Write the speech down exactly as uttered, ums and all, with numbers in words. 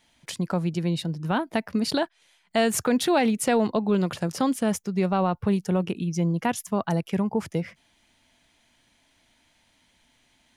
rocznikowi dziewięćdziesiąt dwa, tak myślę. Skończyła liceum ogólnokształcące, studiowała politologię i dziennikarstwo, ale kierunków tych